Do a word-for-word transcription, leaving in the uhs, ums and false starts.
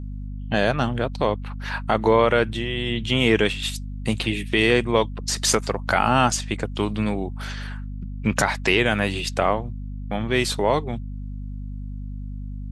É, não, já topo. Agora de dinheiro, a gente tem que ver logo se precisa trocar, se fica tudo no, em carteira, né, digital. Vamos ver isso logo?